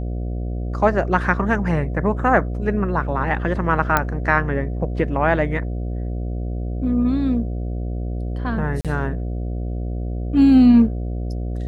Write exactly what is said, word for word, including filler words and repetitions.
เขาจะราคาค่อนข้างแพงแต่พวกถ้าแบบเล่นมันหลากหลายอ่ะเขาจะทำมาราคากลางๆหน่อยอย่างหกเจ็ดร้อยอะไรเงี้ยอืมค่ะใช่ใช่อืม